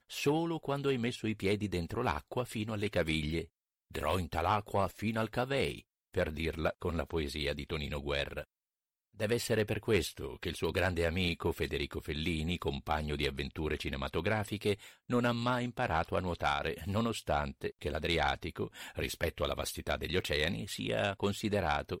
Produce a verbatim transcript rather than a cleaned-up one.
solo quando hai messo i piedi dentro l'acqua fino alle caviglie. Drointa l'acqua fino al cavei, per dirla con la poesia di Tonino Guerra. Deve essere per questo che il suo grande amico Federico Fellini, compagno di avventure cinematografiche, non ha mai imparato a nuotare, nonostante che l'Adriatico, rispetto alla vastità degli oceani, sia considerato